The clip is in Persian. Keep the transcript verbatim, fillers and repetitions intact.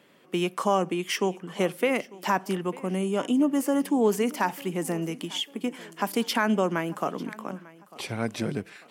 به یک کار، به یک شغل، حرفه تبدیل بکنه یا اینو بذاره تو حوزه تفریح زندگیش، بگه هفته چند بار من این کارو میکنم. چقدر جالب.